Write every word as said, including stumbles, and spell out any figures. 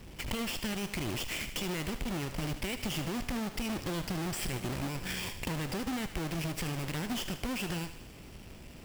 To je Stari križ, čime je doprinio kvaliteti života u tim lokalnim sredinama. Ove godine podružnica Nova Gradiška Požega